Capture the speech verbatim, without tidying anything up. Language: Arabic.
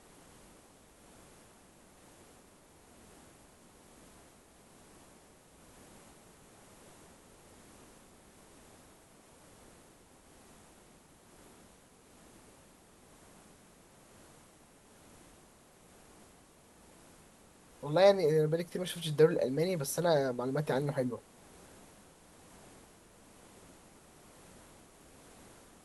والله يعني أنا بقالي كتير ما شفتش الدوري الالماني، بس انا معلوماتي عنه حلوه.